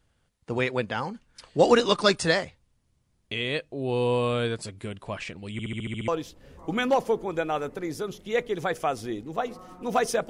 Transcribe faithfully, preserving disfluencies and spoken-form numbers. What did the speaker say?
the way it went down, what would it look like today? It would. That's a good question. Well, you, you, you, you... O menor foi condenado a três anos. O que é que ele vai fazer? Não vai, não vai ser